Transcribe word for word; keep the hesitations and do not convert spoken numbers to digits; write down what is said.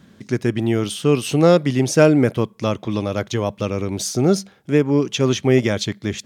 Bisiklete biniyoruz sorusuna bilimsel metotlar kullanarak cevaplar aramışsınız ve bu çalışmayı gerçekleştirmişsiniz.